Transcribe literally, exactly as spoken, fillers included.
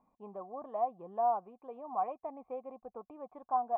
இந்த ஊர்ல எல்லா வீட்லயும் மழை தண்ணி சேகரிப்பு தொட்டி வச்சிருக்காங்க.